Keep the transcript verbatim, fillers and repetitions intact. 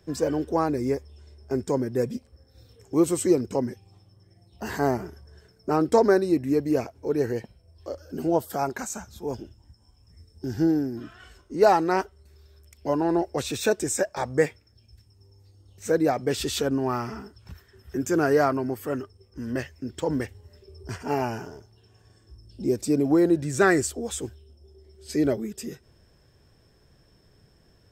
mse no nko na ye ntome da bi we so so ye ntome aha na ntome na ye dua bi a o de hwe ne ho fa nkasa so ho mhm ya na ono no o hyehye te se abe se de abe hyehye no a ntina ya no mo frɛ no mme ntome aha de tie ne we ne designs wo so sei na we tie